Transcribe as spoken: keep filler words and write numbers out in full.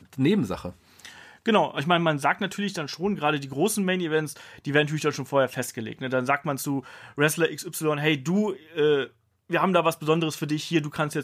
Nebensache. Genau, ich meine, man sagt natürlich dann schon, gerade die großen Main-Events, die werden natürlich dann schon vorher festgelegt. Ne? Dann sagt man zu Wrestler X Y, hey, du, äh, wir haben da was Besonderes für dich hier, du kannst jetzt